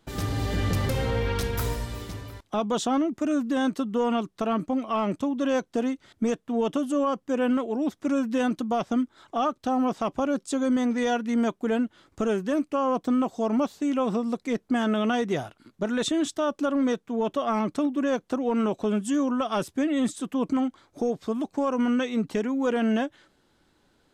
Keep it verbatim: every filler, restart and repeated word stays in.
A B S'nın prezidenti Donald Trump'ın aňtyw direktori Medwedow'a jogap berende Rus prezidenti basym Aktama sapar etjegi meňzeýär diýmek bilen prezident dawatynda hormat sylawysyzlyk etmänligini aýdýar. Birleşen Ştatlaryň Medwedow'a aňtyw direktor on dokuzunçy ýylda Aspen institutunyň howpsuzlyk forumunda interwiu berende